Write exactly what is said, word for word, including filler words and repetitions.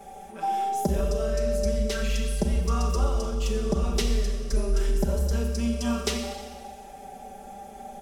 Сделай из меня счастливого человека.